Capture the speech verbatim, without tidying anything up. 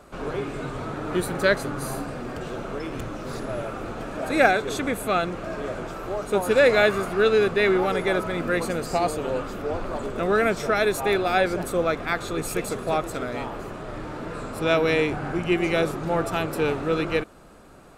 Houston Texans. So yeah, it should be fun. So today, guys, is really the day we want to get as many breaks in as possible. And we're going to try to stay live until like actually six o'clock tonight. So that way we give you guys more time to really get